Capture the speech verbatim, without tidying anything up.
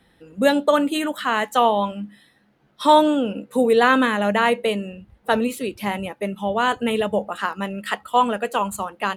เบื้องต้นที่ลูกค้าจองห้อง Pool Villa มาแล้วได้เป็น Family Suite แทนเนี่ยเป็นเพราะว่าในระบบอะค่ะมันขัดข้องแล้วก็จองซ้อนกัน